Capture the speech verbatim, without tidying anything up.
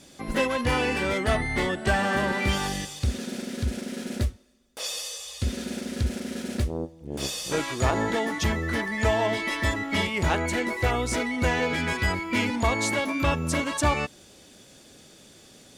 They were neither up nor down. The grand old Duke of York, he had ten thousand men. He marched them up to the top.